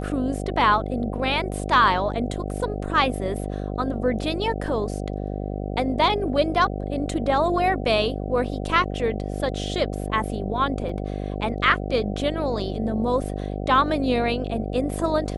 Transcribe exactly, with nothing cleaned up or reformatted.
cruised about in grand style and took some prizes on the Virginia coast, and then went up into Delaware Bay, where he captured such ships as he wanted and acted generally in the most domineering and insolent